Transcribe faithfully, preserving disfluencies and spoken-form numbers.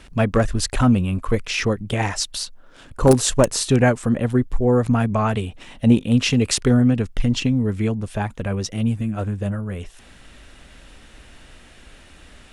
My breath was coming in quick, short gasps. Cold sweat stood out from every pore of my body, and the ancient experiment of pinching revealed the fact that I was anything other than a wraith.